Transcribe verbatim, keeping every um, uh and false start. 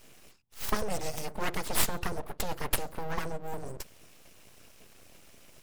Famire ekwata kisooka mu kuteekateeka obulamu bw'omuntu.